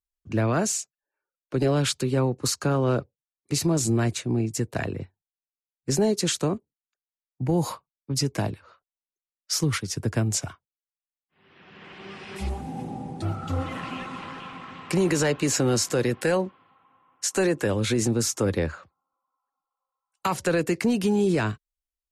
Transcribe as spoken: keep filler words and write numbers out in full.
Для вас? Поняла, что я упускала весьма значимые детали. И знаете что? Бог в деталях. Слушайте до конца. Книга записана Storytel. Storytel. Жизнь в историях. Автор этой книги не я.